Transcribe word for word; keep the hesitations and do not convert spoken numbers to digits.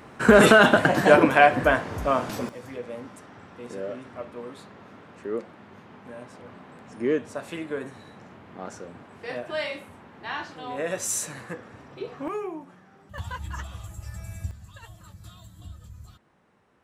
Yeah, I'm happy, man. Uh, from every event, basically, yeah. Outdoors. True. Yeah, so it's good. So I feel good. Awesome. Fifth yeah. place, national. Yes. Woo!